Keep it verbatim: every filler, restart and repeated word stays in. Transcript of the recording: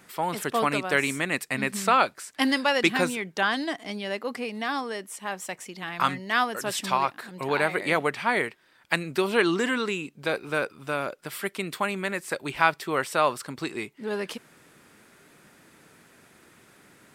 phones it's for twenty, thirty minutes, and mm-hmm. it sucks. And then by the time you're done and you're like, okay, now let's have sexy time, I'm, or now let's watch talk or whatever. Yeah, we're tired. And those are literally the the the, the freaking twenty minutes that we have to ourselves completely. Where the ki-